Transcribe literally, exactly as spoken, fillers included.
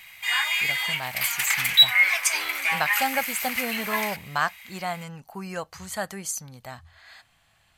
이렇게 말할 수 있습니다. 막상과 비슷한 표현으로 막이라는 고유어 부사도 있습니다.